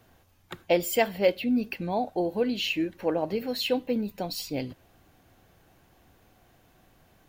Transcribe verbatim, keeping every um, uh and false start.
Elle servait uniquement aux religieux pour leurs dévotions pénitentielles.